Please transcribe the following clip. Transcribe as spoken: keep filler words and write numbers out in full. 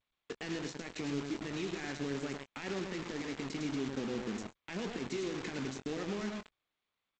end of the spectrum than you guys, where it's like, I don't think they're going to continue doing cold opens. I hope they do and kind of explore it more,